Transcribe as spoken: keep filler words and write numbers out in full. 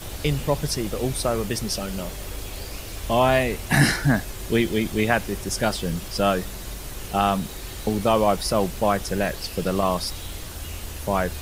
in property, but also a business owner? I, we, we, we had this discussion. So, um, although I've sold buy-to-lets for the last five